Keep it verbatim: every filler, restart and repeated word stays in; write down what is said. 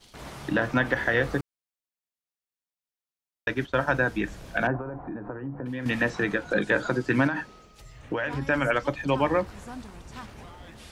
اللي هتنجح حياتك تجيب بصراحه ده بيفرق. انا عايز اقول لك ان سبعين في المية من الناس اللي جت خدت المنح وعرفت تعمل علاقات حلوه بره